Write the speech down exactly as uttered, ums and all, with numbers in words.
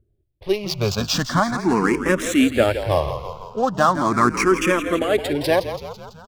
Please visit Shekinah Glory F C dot com or download our church app from iTunes app.